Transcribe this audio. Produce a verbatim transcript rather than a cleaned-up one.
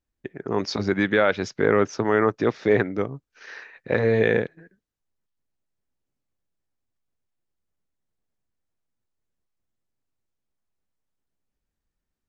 Non so se ti piace, spero insomma che non ti offendo. Eh,